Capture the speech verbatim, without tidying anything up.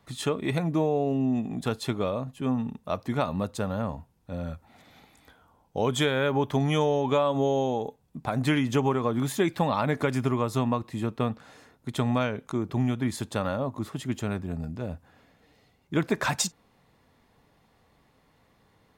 그쵸? 이 행동 자체가 좀 앞뒤가 안 맞잖아요. 예. 어제 뭐 동료가 뭐 반지를 잊어버려가지고 쓰레기통 안에까지 들어가서 막 뒤졌던 그 정말 그 동료들이 있었잖아요. 그 소식을 전해드렸는데 이럴 때 같이